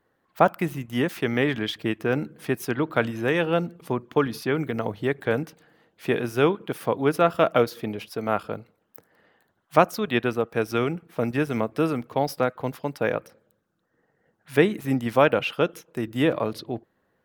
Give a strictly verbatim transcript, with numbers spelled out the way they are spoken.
Was gesi dir fir Méiglechkeeten fir ze lokaliséieren, wo d' Pollution genau herkënnt, fir eso de Verursacher ausfindig ze machen? Wat zu dir dieser Person, wann dir se mat diesem Constat konfrontiert? Wéi sind die weiter Schritt, déi dir als